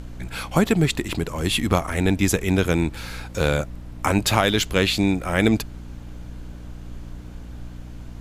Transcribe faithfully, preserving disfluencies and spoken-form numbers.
Heute möchte ich mit euch über einen dieser inneren äh, Anteile sprechen, einem